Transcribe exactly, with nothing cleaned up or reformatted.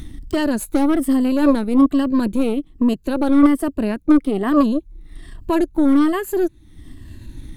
त्या रस्त्यावर झालेल्या नवीन क्लबमध्ये मित्र बनवण्याचा प्रयत्न केला मी, पण कोणालाच